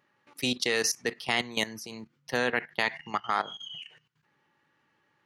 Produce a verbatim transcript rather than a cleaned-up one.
Features the canyons in Thirachak Mahal.